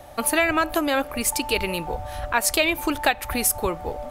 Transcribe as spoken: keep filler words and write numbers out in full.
কনসিলারের মাধ্যমে আমার ক্রিজটি কেটে নিব। আজকে আমি ফুল কাট ক্রিজ করব।